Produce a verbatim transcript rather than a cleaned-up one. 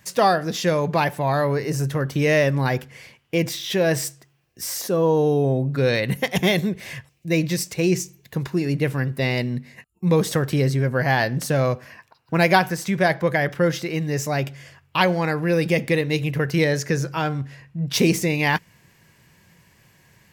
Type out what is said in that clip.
star of the show by far is the tortilla, and like it's just so good, and they just taste completely different than most tortillas you've ever had. And so when I got the Stupak book, I approached it in this like, I want to really get good at making tortillas because I'm chasing after